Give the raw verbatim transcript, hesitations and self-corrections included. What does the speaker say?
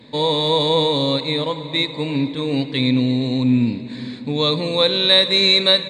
ربكم توقنون وهو الذي مد